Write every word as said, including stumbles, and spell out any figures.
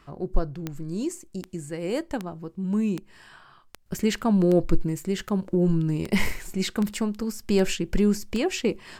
упаду вниз, и из-за этого вот мы слишком опытные, слишком умные, слишком в чем-то успевшие, преуспевшие,